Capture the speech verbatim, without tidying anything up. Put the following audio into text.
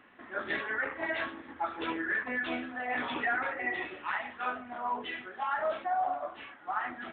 Right there, I put it right there in there, I don't know, but I don't know.